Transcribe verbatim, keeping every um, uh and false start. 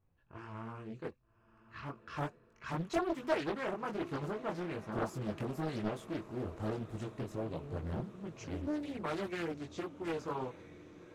아, 이거, 가, 가, 감점을 준다 이거네요. 한마디로 경선 과정에서. 그렇습니다. 경선에 임할 수도 있고요. 다른 부족된 사고가 없다면. 충분히 만약에 이제 지역구에서